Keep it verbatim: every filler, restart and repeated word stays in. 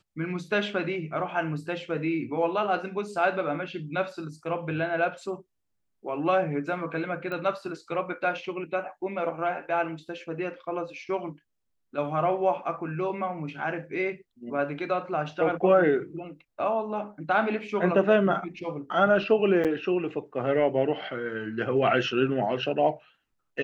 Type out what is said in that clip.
من المستشفى دي اروح على المستشفى دي، والله العظيم بص ساعات ببقى ماشي بنفس السكراب اللي انا لابسه، والله زي ما بكلمك كده بنفس السكراب بتاع الشغل بتاع الحكومه، اروح رايح بيه على المستشفى دي اخلص الشغل، لو هروح اكل لقمه ومش عارف ايه، وبعد كده اطلع طب اشتغل برضه في كويس. البنك. اه والله انت عامل ايه في انت شغلك؟ فاهم. بتعمل شغل؟ انا شغلي شغلي في القاهره، بروح آه، اللي هو عشرين وعشرة.